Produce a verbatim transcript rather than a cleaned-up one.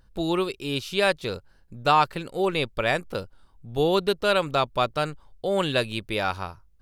पूर्व एशिया च दाखल होने परैंत्त बौद्ध धर्म दा पतन होन लगी पेआ हा।